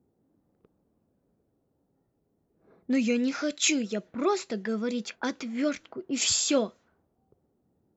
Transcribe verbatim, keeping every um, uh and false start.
Но я не хочу, я просто говорить отвертку и все.